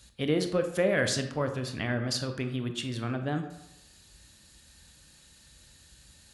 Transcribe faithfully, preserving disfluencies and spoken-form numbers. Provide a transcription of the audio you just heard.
"It is but fair," said Porthos and Aramis, hoping he would choose one of them.